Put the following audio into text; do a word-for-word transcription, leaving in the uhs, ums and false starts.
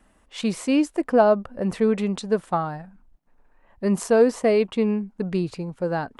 She seized the club and threw it into the fire, and so saved him the beating for that